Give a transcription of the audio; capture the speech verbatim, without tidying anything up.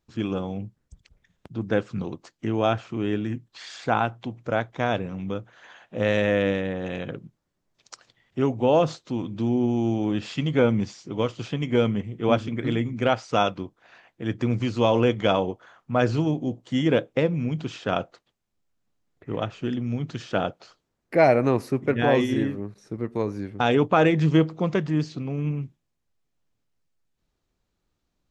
vilão do Death Note. Eu acho ele chato pra caramba. É, Eu gosto do Shinigamis. Eu gosto do Shinigami. Eu acho engra- ele é Uhum. engraçado. Ele tem um visual legal. Mas o, o Kira é muito chato. Eu acho ele muito chato. Cara, não, super E aí, plausível, super plausível. aí eu parei de ver por conta disso. Não,